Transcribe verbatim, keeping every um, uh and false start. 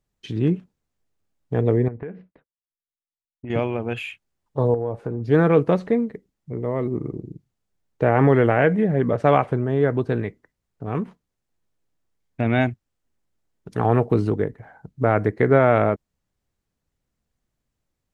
مش دي. يلا بينا نتست. يلا يا باشا. هو في الجنرال تاسكينج اللي هو التعامل العادي هيبقى سبعة في المية بوتل نيك. تمام. تمام. عنق الزجاجة بعد كده